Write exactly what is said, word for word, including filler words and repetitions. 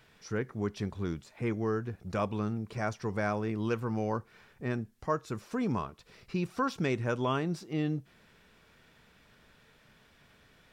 which includes Hayward, Dublin, Castro Valley, Livermore, and parts of Fremont. He first made headlines in